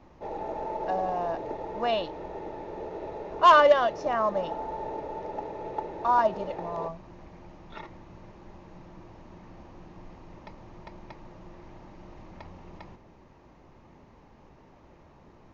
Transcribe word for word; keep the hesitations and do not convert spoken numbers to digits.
Uh, wait. Oh, don't tell me. I did it wrong.